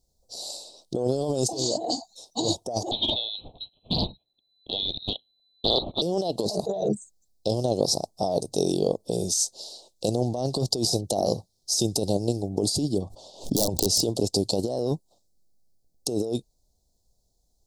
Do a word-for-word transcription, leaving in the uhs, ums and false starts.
Lo único que me dice ya, ya está. Es una cosa, es una cosa. A ver, te digo, es en un banco estoy sentado, sin tener ningún bolsillo. Y aunque siempre estoy callado, te doy